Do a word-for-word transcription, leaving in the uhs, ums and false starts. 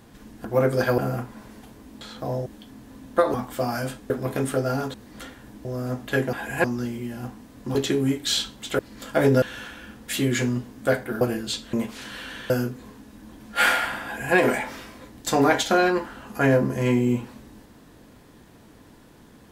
or whatever the hell. Uh, I'll probably Mach five. Looking for that. I'll uh, take on the uh, my two weeks. Start. I mean the fusion vector. What is? Uh, anyway, till next time. I am a